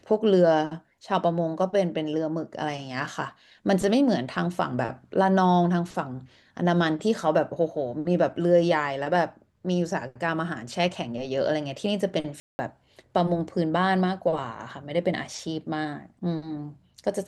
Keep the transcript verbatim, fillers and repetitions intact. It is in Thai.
พวกเรือชาวประมงก็เป็นเป็นเรือหมึกอะไรอย่างเงี้ยค่ะมันจะไม่เหมือนทางฝั่งแบบละนองทางฝั่งอันดามันที่เขาแบบโอ้โหมีแบบเรือใหญ่แล้วแบบมีอุตสาหกรรมอาหารแช่แข็งเยอะๆอะไรเงี้ยที่นี่จะเป็นแบบประมงพื้นบ้านมากกว่าค่ะไม่ได้เป็นอาชีพมากอืมก็จะ